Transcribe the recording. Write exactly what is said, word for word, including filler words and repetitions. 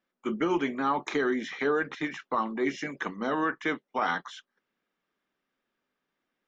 The building now carries Heritage Foundation commemorative plaques.